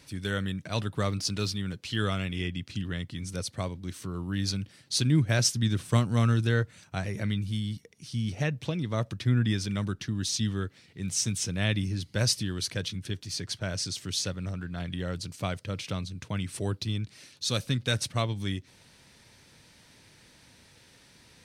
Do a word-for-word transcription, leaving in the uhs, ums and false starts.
with you there. I mean, Aldrick Robinson doesn't even appear on any A D P rankings. That's probably for a reason. Sanu has to be the front runner there. I, I mean, he he had plenty of opportunity as a number two receiver in Cincinnati. His best year was catching fifty-six passes for seven hundred ninety yards and five touchdowns in twenty fourteen. So I think that's probably